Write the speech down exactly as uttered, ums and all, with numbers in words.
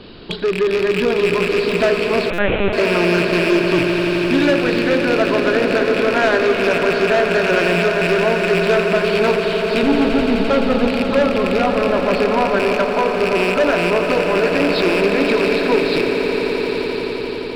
per delle regioni di complessità atmosferica e non servizi. Il Presidente della Conferenza regionale, il Presidente della Regione Piemonte Gialbarino, seduto sul palco del ricordo che apre una fase nuova nei rapporti con il governo dopo le tensioni dei giorni scorsi.